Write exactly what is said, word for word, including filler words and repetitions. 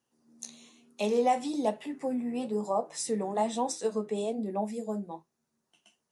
Elle est la ville la plus polluée d'Europe selon l'Agence européenne de l'environnement.